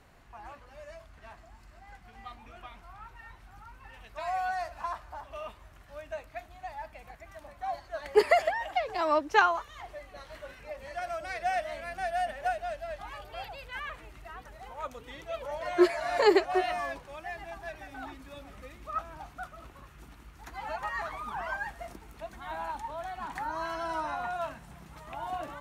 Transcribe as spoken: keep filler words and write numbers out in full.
phải không? Đấy đấy. Đừng bằng, đừng bằng. Ôi giời, khách như này kể cả khách nhà Mộc Châu cũng được. Khách nhà Mộc Châu ạ. Đây rồi, này, đây, đây, đây, đây, đây, đây, đây, đây. Có một tí nữa. Có lên lên đây thì nhìn đường một tí.